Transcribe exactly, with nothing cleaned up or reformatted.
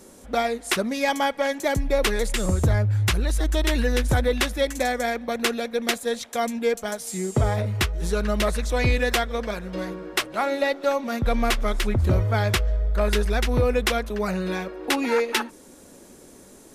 Bye. So me and my friends, them, they waste no time. So listen to the lyrics and they listen the rhyme, but no let the message come, they pass you by. This is number six when you they talk about the mind. Don't let no mind come and fuck with your vibe, cause it's life we only got one life. Ooh yeah.